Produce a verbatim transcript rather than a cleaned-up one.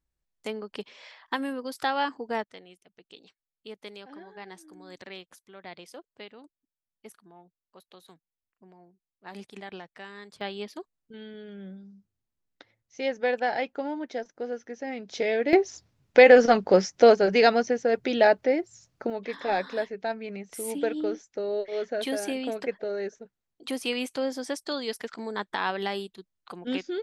Tengo que a mí me gustaba jugar tenis de pequeña y he tenido como ganas como de Ah, reexplorar eso, pero es como costoso, como alquilar la cancha y eso. mm, sí, es verdad, hay como muchas cosas que se ven chéveres, pero son costosas. Digamos eso de Pilates, como que cada clase también es súper Sí, costosa, o yo sí he sea, como visto, que todo eso. yo sí he visto esos estudios que es como una tabla y tú como que Ujú,